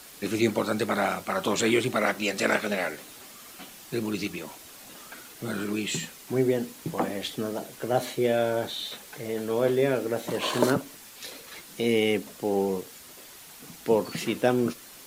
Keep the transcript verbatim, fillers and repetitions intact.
Eso es importante para, para todos ellos y para la clientela en general del municipio. Bueno, Luis. Muy bien, pues nada, gracias eh, Noelia, gracias Ana, eh, por, por citarnos.